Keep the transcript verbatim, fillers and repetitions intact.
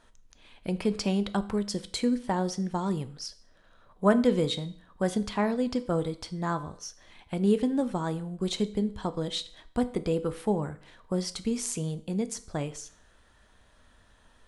and contained upwards of two thousand volumes. One division was entirely devoted to novels, and even the volume which had been published but the day before was to be seen in its place.